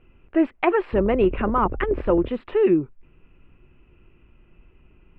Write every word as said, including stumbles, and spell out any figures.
There's ever so many come up, and soldiers too.